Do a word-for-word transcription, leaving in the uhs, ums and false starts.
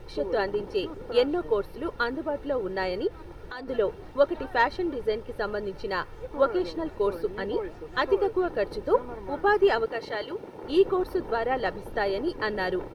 భవిష్యత్తు అందించే ఎన్నో కోర్సులు అందుబాటులో ఉన్నాయని, అందులో ఒకటి ఫ్యాషన్ డిజైన్ కి సంబంధించిన వొకేషనల్ కోర్సు అని, అతి తక్కువ ఖర్చుతో ఉపాధి అవకాశాలు ఈ కోర్సు ద్వారా లభిస్తాయని అన్నారు.